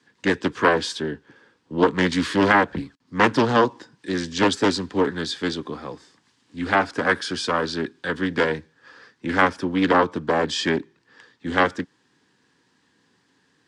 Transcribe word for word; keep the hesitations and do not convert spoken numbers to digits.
get depressed, or what made you feel happy. Mental health is just as important as physical health. You have to exercise it every day. You have to weed out the bad shit. You have to